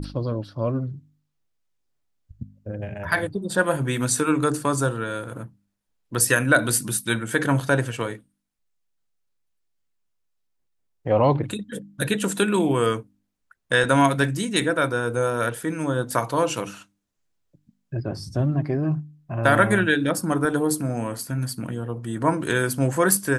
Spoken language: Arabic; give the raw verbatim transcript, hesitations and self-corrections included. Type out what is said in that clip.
فازر اوف هارم. حاجة كده شبه بيمثلوا الجاد فازر. بس يعني لا، بس بس الفكرة مختلفة شوية. يا راجل. أكيد أكيد شفت له. آه، ده مع- ده جديد يا جدع، ده ده ألفين وتسعتاشر. إيه ده؟ استنى كده. بتاع الراجل آه الأسمر ده اللي هو اسمه، استنى اسمه إيه يا ربي، بامب، آه، اسمه فورست.